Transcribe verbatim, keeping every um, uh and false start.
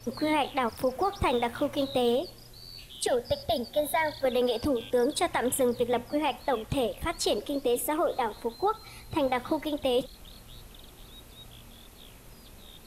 Quy hoạch đảo Phú Quốc thành đặc khu kinh tế. Chủ tịch tỉnh Kiên Giang vừa đề nghị Thủ tướng cho tạm dừng việc lập quy hoạch tổng thể phát triển kinh tế xã hội đảo Phú Quốc thành đặc khu kinh tế.